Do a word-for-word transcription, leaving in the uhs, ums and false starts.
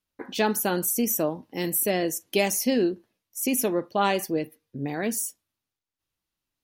jumps on Cecil and says, "Guess who?" Cecil replies with, "Maris?"